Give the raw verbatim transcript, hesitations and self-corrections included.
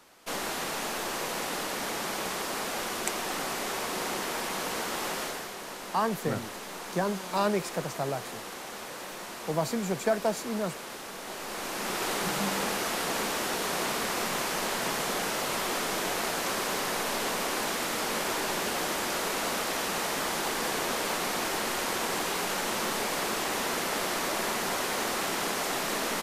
Αν θέλει ναι. και αν, αν έχεις κατασταλάξει, ο Βασίλης ο Tsiartas είναι ένας...